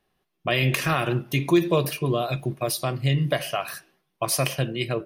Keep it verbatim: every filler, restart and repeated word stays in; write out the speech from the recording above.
Mae ein car yn digwydd bod rhywle o gwmpas fan hyn bellach, os all hynny helpu.